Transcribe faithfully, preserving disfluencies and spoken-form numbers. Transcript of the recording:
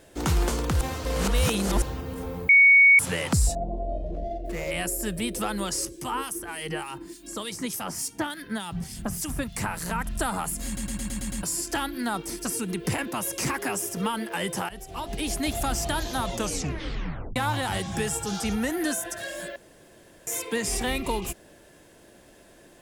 Nee, noch Switch. Der erste Beat war nur Spaß, Alter. So ich nicht verstanden hab, was du für einen Charakter hast. Verstanden hab, dass du in die Pampers kackerst, Mann, Alter. Als ob ich nicht verstanden hab, dass du Jahre alt bist und die Mindestbeschränkung